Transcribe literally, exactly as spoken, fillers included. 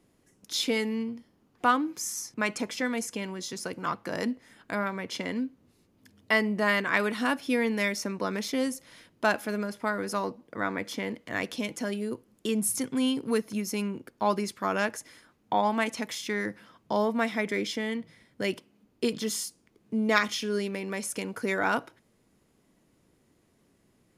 chin bumps. My texture of my skin was just like not good around my chin. And then I would have here and there some blemishes, but for the most part it was all around my chin. And I can't tell you, instantly with using all these products, all my texture, all of my hydration, like it just naturally made my skin clear up.